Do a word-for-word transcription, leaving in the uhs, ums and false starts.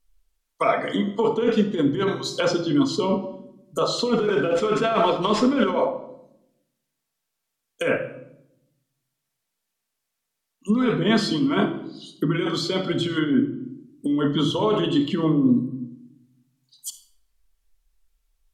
Fraga, é importante entendermos essa dimensão da solidariedade. Você vai dizer, ah, mas nossa é melhor. É. Não é bem assim, né? Eu me lembro sempre de um episódio de que um